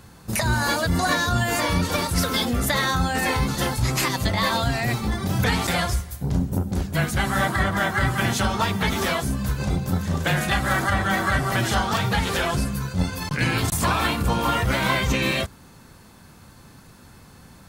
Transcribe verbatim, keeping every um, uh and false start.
Cauliflower, sweet and sour, half an hour. VeggieTales. There's never ever ever ever ever been a show like VeggieTales. There's never ever ever ever ever been a show like VeggieTales. It's time for Veggie.